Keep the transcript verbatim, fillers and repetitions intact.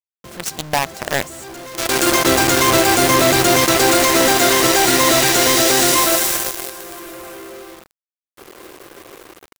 for spin back to Earth.